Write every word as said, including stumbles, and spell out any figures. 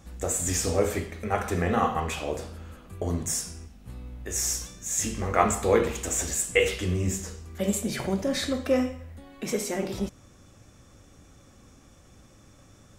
dass er sich so häufig nackte Männer anschaut. Und es sieht man ganz deutlich, dass er das echt genießt. Wenn ich es nicht runterschlucke, ist es ja eigentlich nicht